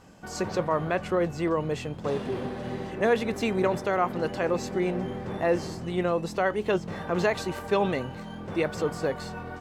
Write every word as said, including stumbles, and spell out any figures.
Six of our Metroid Zero mission playthrough. Now, as you can see, we don't start off on the title screen as, you know, the start, because I was actually filming the episode six.